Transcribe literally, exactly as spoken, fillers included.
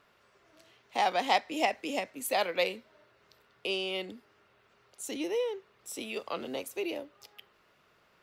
Have a happy, happy, happy Saturday. And see you then. See you on the next video.